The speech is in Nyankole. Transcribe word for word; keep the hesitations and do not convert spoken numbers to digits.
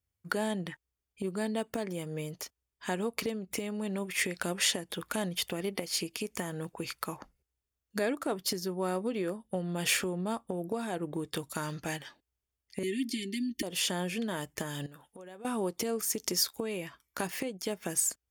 Uganda Uganda Parliament hariho kiro emiti emwe n'obucweka bushatu kandi nikitwara edakiika itaano kuhikaho. Garuka bukizi bwa buryo omu mashuuma ogwe aha ruguuto Kampala. Reero ogyende emitaro shanju n'ataano oraba Hotel City Square Cafe Javas